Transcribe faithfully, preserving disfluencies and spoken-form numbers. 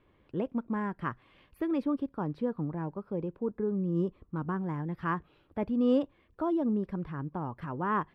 เล็กมากๆค่ะซึ่งในช่วงคิดก่อนเชื่อของเราก็เคยได้พูดเรื่องนี้มาบ้างแล้วนะคะแต่ทีนี้ก็ยังมีคำถามต่อค่ะว่า